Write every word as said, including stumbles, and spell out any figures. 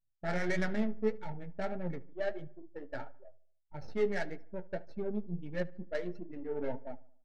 Parallelamente aumentavano le filiali in tutta Italia, assieme alle esportazioni in diversi paesi dell'Europa,